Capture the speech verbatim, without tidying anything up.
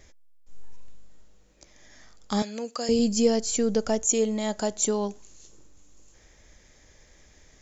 а ну ка иди отсюда котельная котел